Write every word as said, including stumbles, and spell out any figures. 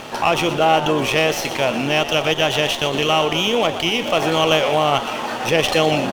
Ajudado Jéssica, né, através da gestão de Laurinho aqui, fazendo uma, uma gestão